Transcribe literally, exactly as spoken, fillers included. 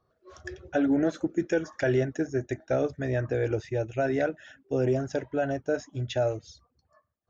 Algunos Júpiters calientes detectados mediante velocidad radial podrían ser planetas hinchados.